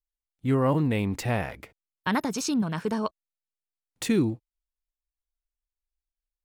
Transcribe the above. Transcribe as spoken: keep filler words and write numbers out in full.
Your own name tag. あなた自身の名札を。two.